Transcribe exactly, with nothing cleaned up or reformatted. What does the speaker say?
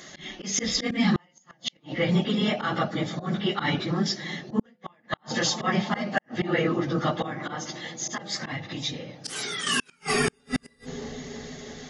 इस सिलसिले में हमारे साथ शरीक रहने के लिए आप अपने फोन के आईट्यून्स, गूगल पॉडकास्ट और स्पॉटिफाई पर वीओए उर्दू का पॉडकास्ट सब्सक्राइब कीजिए।